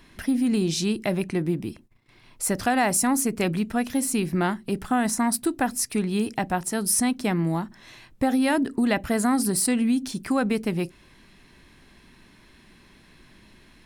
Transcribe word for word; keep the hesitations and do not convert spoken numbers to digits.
privilégiée avec le bébé. Cette relation s'établit progressivement et prend un sens tout particulier à partir du cinquième mois, période où la présence de celui qui cohabite avec